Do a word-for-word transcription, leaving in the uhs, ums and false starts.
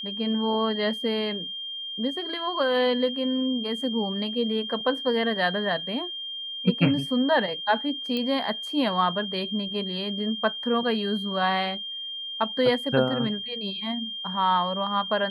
लेकिन वो जैसे बेसिकली वो अ, लेकिन ऐसे घूमने के लिए कपल्स वगैरह ज्यादा जाते हैं। लेकिन सुंदर है, काफी चीजें अच्छी हैं वहां पर देखने के लिए, जिन पत्थरों का यूज हुआ है। अब तो ऐसे अच्छा। पत्थर मिलते नहीं है। हाँ, और वहां पर